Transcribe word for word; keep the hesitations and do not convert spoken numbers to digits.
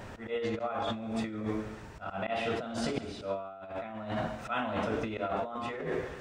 three days ago I just moved to uh, Nashville, Tennessee, so I uh, finally, finally took the uh, plunge here